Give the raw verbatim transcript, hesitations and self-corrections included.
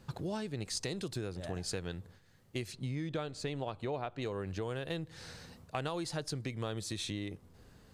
Like, why even extend till two thousand twenty-seven yeah. if you don't seem like you're happy or enjoying it? And I know he's had some big moments this year.